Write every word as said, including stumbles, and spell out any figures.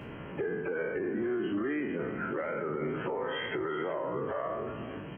It, uh, it used reason rather than force to resolve the problem.